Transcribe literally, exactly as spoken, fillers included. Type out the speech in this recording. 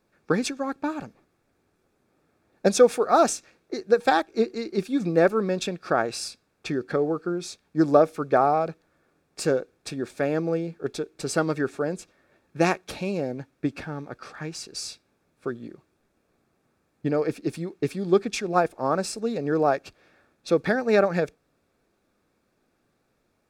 Braves are rock bottom. And so for us, it, the fact, if you've never mentioned Christ to your coworkers, your love for God, to, to your family, or to, to some of your friends, that can become a crisis for you. You know, if, if you if you look at your life honestly and you're like, so apparently I don't have